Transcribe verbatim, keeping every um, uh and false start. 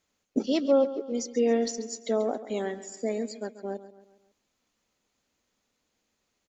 He broke Britney Spears' in-store appearance sales record.